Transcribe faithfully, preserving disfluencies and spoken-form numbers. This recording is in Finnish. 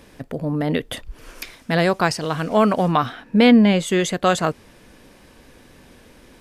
Me puhumme nyt. Meillä jokaisellahan on oma menneisyys ja toisaalta